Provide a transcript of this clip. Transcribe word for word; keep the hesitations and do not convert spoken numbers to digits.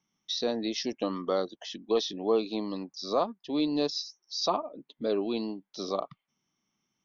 Ussan deg Cutember deg useggas n wagim n tẓa twinas d ṣa tmerwin d tẓa.